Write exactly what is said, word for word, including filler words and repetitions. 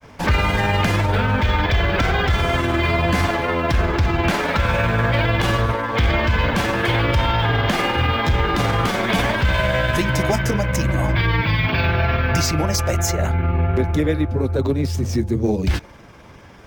ventiquattro Mattino di Simone Spezia. Perché veri protagonisti siete voi.